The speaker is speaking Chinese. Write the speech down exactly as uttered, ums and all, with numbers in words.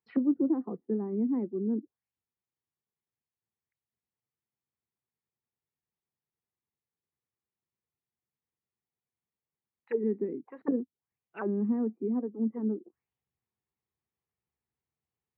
吃不出它好吃来，因为它也不嫩。对对对，就是，嗯，还有其他的中餐的